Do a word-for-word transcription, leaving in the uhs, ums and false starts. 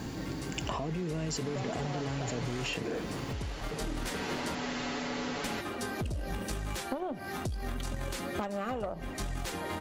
How do you rise above the underlying vibration? Oh, panalo.